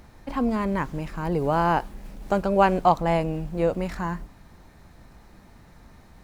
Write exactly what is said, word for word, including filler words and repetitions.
ทำงานหนักไหมคะหรือว่าตอนกลางวันออกแรงเยอะไหมคะ